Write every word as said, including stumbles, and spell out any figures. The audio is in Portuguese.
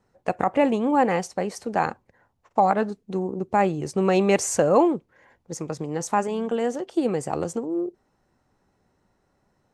da própria língua, né? Se tu vai estudar fora do, do, do país, numa imersão, por exemplo, as meninas fazem inglês aqui, mas elas não.